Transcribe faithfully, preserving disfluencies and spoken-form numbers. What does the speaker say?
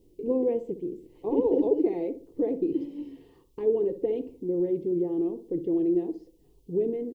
More recipes. Oh, okay. Great. I want to thank Mireille Giuliano for joining us. Women